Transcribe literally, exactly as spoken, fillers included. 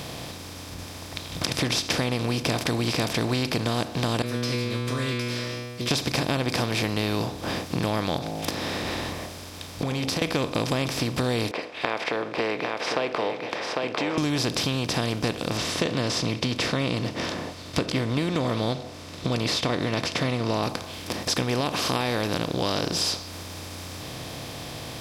if you're just training week after week after week and not, not ever taking a break, it just beca- kind of becomes your new normal. When you take a, a lengthy break after a big cycle, you do lose a teeny tiny bit of fitness and you detrain, but your new normal, when you start your next training block, is going to be a lot higher than it was.